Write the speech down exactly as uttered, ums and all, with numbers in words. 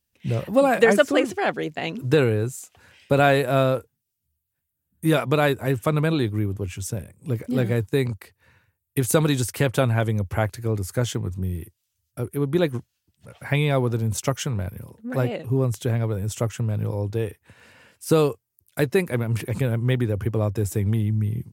No. Well, I, There's I a place of, for everything. There is. But I, uh, yeah, but I, I fundamentally agree with what you're saying. Like, yeah. like I think if somebody just kept on having a practical discussion with me, uh, it would be like hanging out with an instruction manual. Right. Like, who wants to hang out with an instruction manual all day? So I think, I mean, I can, maybe there are people out there saying, me, me,